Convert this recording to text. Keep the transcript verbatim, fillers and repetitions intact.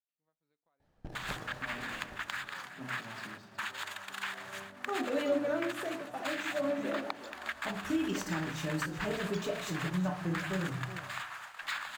can't believe I'm going to say goodbye to someone here. On previous talent shows, the pain of rejection had not been clear.